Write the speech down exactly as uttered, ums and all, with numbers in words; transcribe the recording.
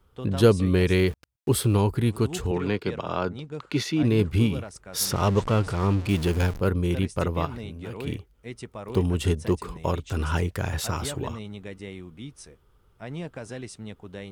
जब मेरे उस नौकरी को छोड़ने के बाद किसी ने भी साबका काम की जगह पर मेरी परवाह न की, तो मुझे दुख और तन्हाई का एहसास हुआ।